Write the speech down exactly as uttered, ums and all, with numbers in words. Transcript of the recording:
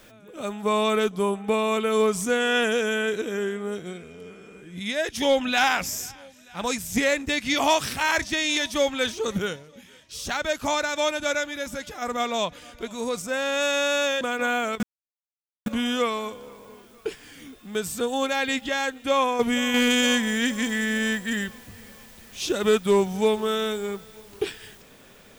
همواره دنبال حسین. یه جمله است اما زندگی ها خرج این یه جمله شده. شب کاروانه داره میرسه کربلا، بگو حسین منم بیا مثل اون علی گندابی. شب دومه